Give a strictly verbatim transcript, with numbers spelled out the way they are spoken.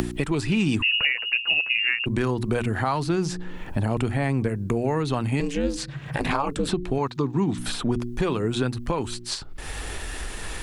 It was he who to build better houses, and how to hang their doors on hinges, and how to support the roofs with pillars and posts.